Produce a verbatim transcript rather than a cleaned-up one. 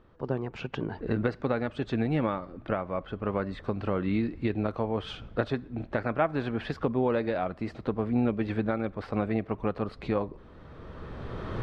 podania przyczyny. Bez podania przyczyny nie ma prawa przeprowadzić kontroli, jednakowoż, znaczy tak naprawdę, żeby wszystko było lege artis, to to powinno być wydane postanowienie prokuratorskie o